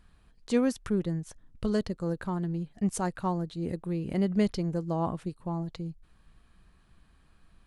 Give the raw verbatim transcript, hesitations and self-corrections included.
Jurisprudence, political economy, and psychology agree in admitting the law of equality.